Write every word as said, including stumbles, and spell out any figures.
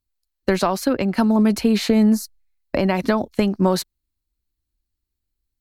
There's also income limitations. And I don't think most